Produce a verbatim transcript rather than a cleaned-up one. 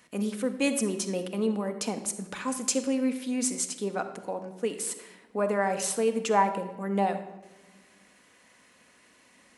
and he forbids me to make any more attempts and positively refuses to give up the golden fleece, whether I slay the dragon or no.